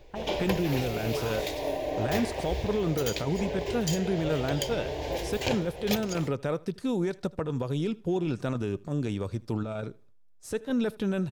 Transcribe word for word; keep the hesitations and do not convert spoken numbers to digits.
Henry Miller Lancer. Lance corporal என்ற தகுதி பெற்ற Henry Miller Lancer second lieutenant என்ற தரத்திற்கு உயர்த்தப்படும் வகையில் போரில் தனது பங்கை வகித்துள்ளார். Second lieutenant